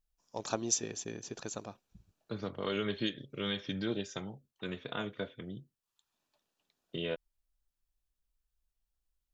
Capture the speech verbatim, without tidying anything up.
Entre amis, c'est c'est- c'est très sympa. C'est sympa. Ouais, j'en ai fait, j'en ai fait deux récemment. J'en ai fait un avec la famille et